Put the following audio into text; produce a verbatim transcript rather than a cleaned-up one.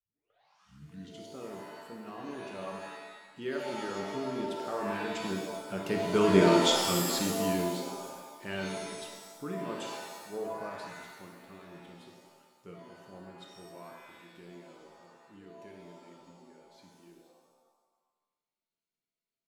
He's just done a phenomenal job year after year improving its power management uh, capability on its on C P Us, and it's pretty much world class at this point in time in terms of the performance per watt that you're getting out of, uh, you're getting in the uh, C P Us.